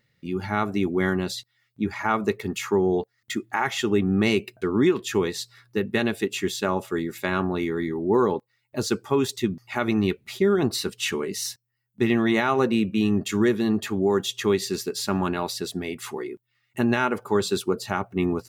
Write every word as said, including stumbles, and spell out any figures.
you have the awareness, you have the control to actually make the real choice that benefits yourself or your family or your world, as opposed to having the appearance of choice, but in reality being driven towards choices that someone else has made for you. And that, of course, is what's happening with